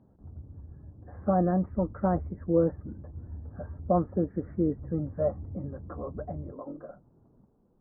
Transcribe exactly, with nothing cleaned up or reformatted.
The financial crisis worsened as sponsors refused to invest in the club any longer.